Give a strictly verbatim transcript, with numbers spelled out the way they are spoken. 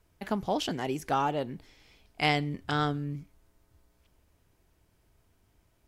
compulsion that he's got, and and um